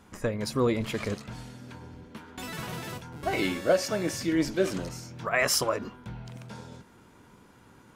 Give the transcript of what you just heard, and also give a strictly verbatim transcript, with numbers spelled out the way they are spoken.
thing. It's really intricate. Hey, wrestling is serious business. Wrestling.